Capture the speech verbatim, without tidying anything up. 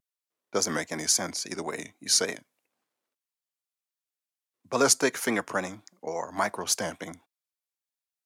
Doesn't make any sense either way you say it. Ballistic fingerprinting or microstamping